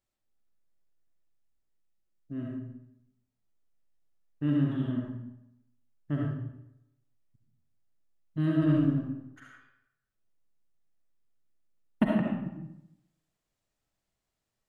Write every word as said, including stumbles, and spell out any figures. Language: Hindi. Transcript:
हम्म हम्म हम्म हम्म हम्म हम्म हम्म, हम्म, हम्म।